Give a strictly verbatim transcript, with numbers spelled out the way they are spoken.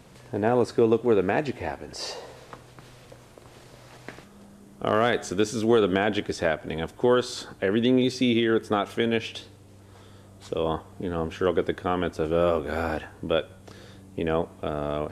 And now let's go look where the magic happens. Alright, so this is where the magic is happening. Of course, everything you see here, it's not finished. So, you know, I'm sure I'll get the comments of, oh God. But, you know, uh,